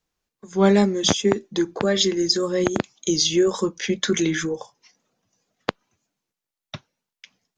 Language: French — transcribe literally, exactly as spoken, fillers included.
Voilà, monsieur, de quoi j'ai les oreilles et yeux repus tous les jours.